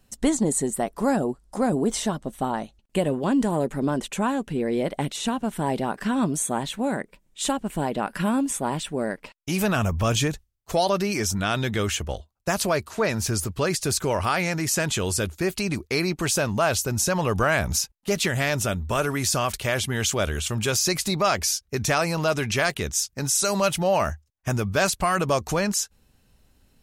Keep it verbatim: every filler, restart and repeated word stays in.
Businesses that grow, grow with Shopify. Get a one dollar per month trial period at shopify.com slash work. Shopify.com slash work. Even on a budget, quality is non-negotiable. That's why Quince is the place to score high-end essentials at fifty to eighty percent less than similar brands. Get your hands on buttery soft cashmere sweaters from just sixty bucks, Italian leather jackets, and so much more. And the best part about Quince?